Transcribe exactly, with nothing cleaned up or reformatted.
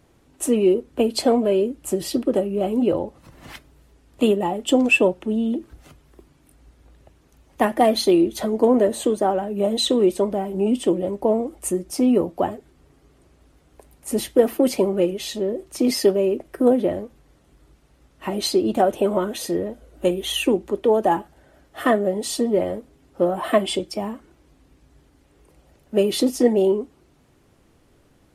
至于被称为子师部的缘由，历来众说不一，大概是与成功地塑造了原书语中的女主人公子姬有关。子师部的父亲韦时既是为歌人，还是一条天皇时为数不多的汉文诗人和汉学家。韦时之名